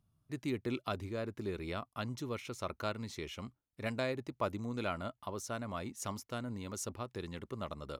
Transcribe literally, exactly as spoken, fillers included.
രണ്ടായിരത്തിയെട്ടിൽ അധികാരത്തിലേറിയ അഞ്ചുവർഷ സർക്കാരിനുശേഷം രണ്ടായിരത്തി പതിമൂന്നിലാണ് അവസാനമായി സംസ്ഥാന നിയമസഭാ തിരഞ്ഞെടുപ്പ് നടന്നത്.